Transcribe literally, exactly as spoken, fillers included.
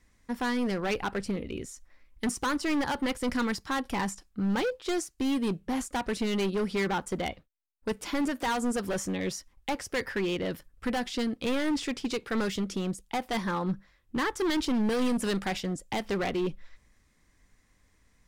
and finding the right opportunities. And sponsoring the Up Next in Commerce podcast might just be the best opportunity you'll hear about today. With tens of thousands of listeners, expert creative, production, and strategic promotion teams at the helm, not to mention millions of impressions at the ready,